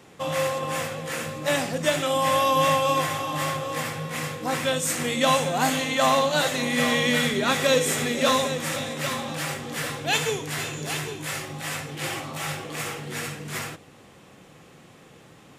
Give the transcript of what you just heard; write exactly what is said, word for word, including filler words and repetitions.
اهدنا اقسمي يا علي يا علي اقسمي يا